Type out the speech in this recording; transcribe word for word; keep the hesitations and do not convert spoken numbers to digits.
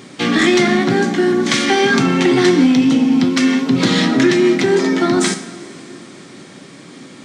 Rien ne peut me faire planer plus que de penser.